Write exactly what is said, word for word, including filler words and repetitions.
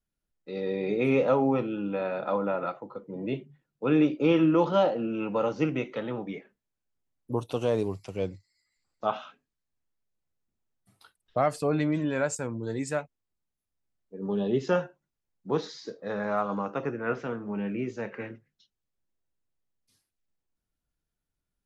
ايه اول او لا لا فكك من دي. قول لي ايه اللغة اللي البرازيل بيتكلموا بيها؟ برتغالي برتغالي. صح. تعرف تقول لي مين اللي رسم الموناليزا؟ الموناليزا. بص آه على ما اعتقد ان رسم الموناليزا كان